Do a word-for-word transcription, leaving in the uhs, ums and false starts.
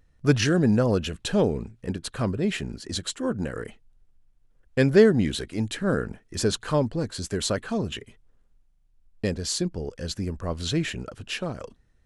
The German knowledge of tone and its combinations is extraordinary. And their music, in turn, is as complex as their psychology, and as simple as the improvisation of a child.